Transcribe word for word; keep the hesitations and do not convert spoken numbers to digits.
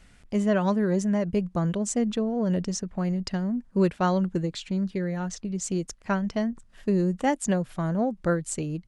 Is that all there is in that big bundle, said Joel in a disappointed tone, who had followed with extreme curiosity to see its contents. Food, that's no fun, old birdseed.